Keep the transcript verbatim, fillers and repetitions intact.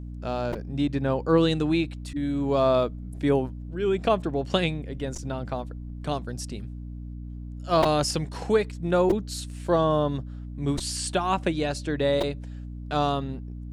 uh, need to know early in the week to uh, feel really comfortable playing against a non-conference team. Uh, some quick notes from Mustafa yesterday. Um,